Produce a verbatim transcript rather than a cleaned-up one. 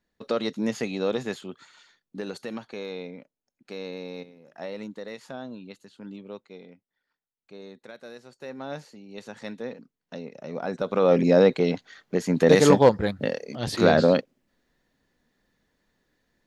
autor ya tiene seguidores de, su, de los temas que, que a él le interesan, y este es un libro que, que trata de esos temas, y esa gente, hay, hay alta probabilidad de que les interese. De que lo compren. Eh, Así claro. Es.